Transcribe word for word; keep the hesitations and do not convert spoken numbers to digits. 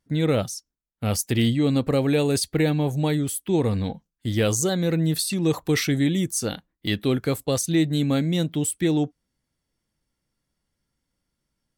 сотни раз. Острие направлялось прямо в мою сторону. Я замер, не в силах пошевелиться, и только в последний момент успел упасть.